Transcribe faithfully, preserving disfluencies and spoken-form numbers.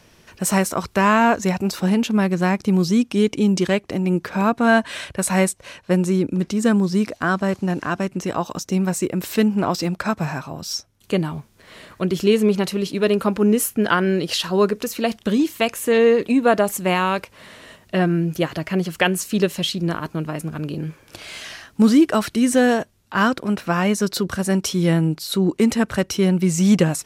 Das heißt, auch da, Sie hatten es vorhin schon mal gesagt, die Musik geht Ihnen direkt in den Körper. Das heißt, wenn Sie mit dieser Musik arbeiten, dann arbeiten Sie auch aus dem, was Sie empfinden, aus Ihrem Körper heraus. Genau. Und ich lese mich natürlich über den Komponisten an. Ich schaue, gibt es vielleicht Briefwechsel über das Werk? Ähm, ja, da kann ich auf ganz viele verschiedene Arten und Weisen rangehen. Musik auf diese Art und Weise zu präsentieren, zu interpretieren, wie Sie das